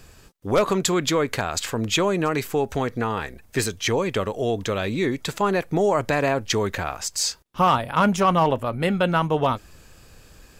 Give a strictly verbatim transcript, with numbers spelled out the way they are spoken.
Welcome to a Joycast from Joy ninety-four point nine. Visit joy dot org dot a u to find out more about our Joycasts. Hi, I'm John Oliver, member number one.